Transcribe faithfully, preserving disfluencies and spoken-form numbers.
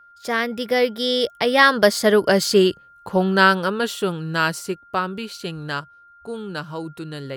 ꯆꯟꯗꯤꯒꯔꯒꯤ ꯑꯌꯥꯝꯕ ꯁꯔꯨꯛ ꯑꯁꯤ ꯈꯣꯡꯅꯥꯡ ꯑꯃꯁꯨꯡ ꯅꯥꯁꯤꯛ ꯄꯥꯝꯕꯤꯁꯤꯡꯅ ꯀꯨꯡꯅ ꯍꯧꯗꯨꯅ ꯂꯩ꯫